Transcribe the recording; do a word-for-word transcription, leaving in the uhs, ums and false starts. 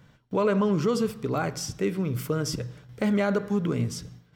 O alemão Joseph Pilates teve uma infância permeada por doença.